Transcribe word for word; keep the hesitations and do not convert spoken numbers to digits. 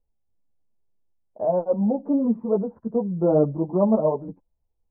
آه، ممكن مش يبقى ديسك توب بروجرامر او ابلكيشن